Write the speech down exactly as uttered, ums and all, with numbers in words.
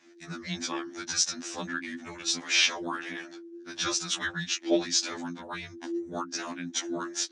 In the meantime, the distant thunder gave notice of a shower at hand, and just as we reached Polly's Tavern the rain poured down in torrents.